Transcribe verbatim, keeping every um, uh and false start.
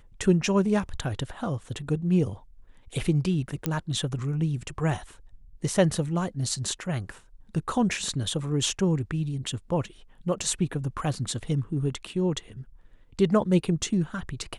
to enjoy the appetite of health at a good meal, if indeed the gladness of the relieved breath, the sense of lightness and strength, the consciousness of a restored obedience of body, not to speak of the presence of him who had cured him, did not make him too happy to